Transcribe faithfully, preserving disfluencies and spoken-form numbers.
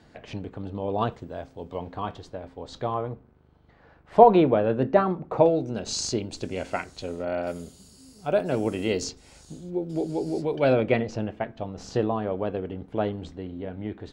Infection becomes more likely, therefore bronchitis, therefore scarring. Foggy weather, the damp coldness seems to be a factor. Um, I don't know what it is, w w w whether again it's an effect on the cilia or whether it inflames the uh, mucous